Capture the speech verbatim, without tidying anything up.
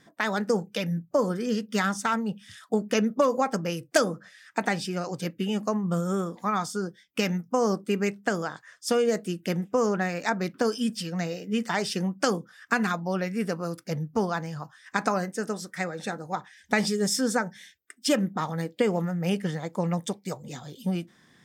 台湾都有健保，你去惊啥物？有健保我就袂倒。啊，但是有一个朋友讲无，黄老师健保伫要倒啊，所以咧伫健保咧还袂倒以前咧，你得先倒，啊，若无咧你就无健保安尼吼。啊，当然这都是开玩笑的话，但是呢，事实上健保呢，对我们每一个人来讲都足重要的，因为